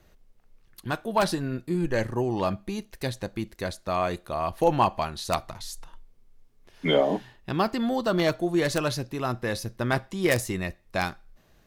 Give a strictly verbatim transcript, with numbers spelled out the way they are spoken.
mä kuvasin yhden rullan pitkästä pitkästä aikaa Fomapan satasta. Joo. Ja mä otin muutamia kuvia sellaisessa tilanteessa, että mä tiesin, että